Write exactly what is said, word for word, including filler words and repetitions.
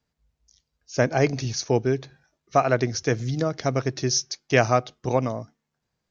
Sein eigentliches Vorbild war allerdings der Wiener Kabarettist Gerhard Bronner.